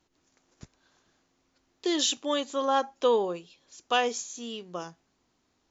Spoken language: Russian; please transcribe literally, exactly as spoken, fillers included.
ты ж мой золотой спасибо